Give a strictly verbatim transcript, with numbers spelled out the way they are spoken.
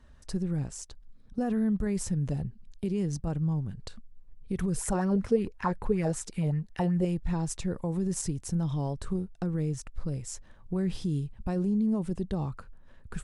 to the rest. Let her embrace him then. It is but a moment. It was silently acquiesced in, and they passed her over the seats in the hall to a raised place, where he, by leaning over the dock, could